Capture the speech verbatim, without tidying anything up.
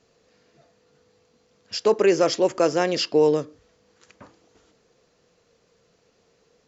что произошло в казани школа